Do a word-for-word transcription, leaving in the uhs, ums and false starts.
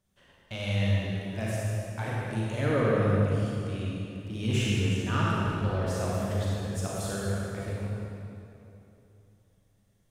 And that's I the error and the the the issue is not that people are self-interested and self-serving. I think